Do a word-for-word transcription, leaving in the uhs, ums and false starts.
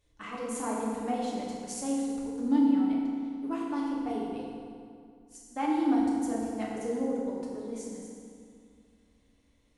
I had inside information that took the safe to put the money on it. You act like a baby. Then he muttered something that was inaudible to the listeners.